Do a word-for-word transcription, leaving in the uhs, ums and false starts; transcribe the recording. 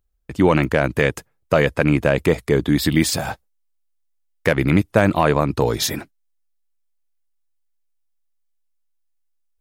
juonenkäänteet tai että niitä ei kehkeytyisi lisää. Kävi nimittäin aivan toisin.